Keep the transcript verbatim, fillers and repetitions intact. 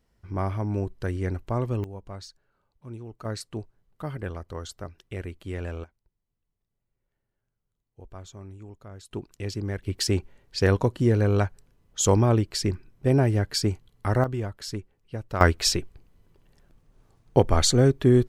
Maahanmuuttajien palveluopas on julkaistu kahdellatoista eri kielellä. Opas on julkaistu esimerkiksi selkokielellä, somaliksi, venäjäksi, arabiaksi ja taiksi. Opas löytyy